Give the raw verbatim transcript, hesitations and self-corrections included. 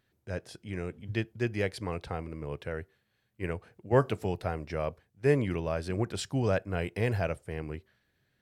that's, you know, you did, did the X amount of time in the military, you know, worked a full-time job, then utilized it, went to school at night and had a family.